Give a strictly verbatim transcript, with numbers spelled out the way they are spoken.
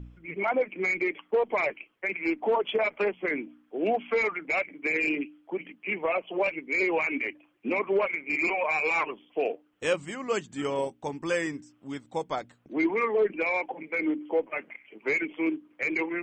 The management at Copark and the co-chairperson who felt that they could give us what they wanted, not what the law allows for. Have you lodged your complaint with Copark? We will lodge our complaint with Copark very soon, and we